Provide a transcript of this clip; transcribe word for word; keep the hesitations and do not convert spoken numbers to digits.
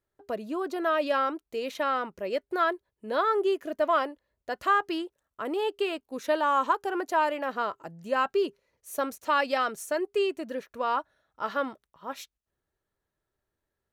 परियोजनायां तेषां प्रयत्नान् न अङ्गीकृतवान्, तथापि अनेके कुशलाः कर्मचारिणः अद्यापि संस्थायां सन्तीति दृष्ट्वा अहम् आश्चर्यचकितः अस्मि।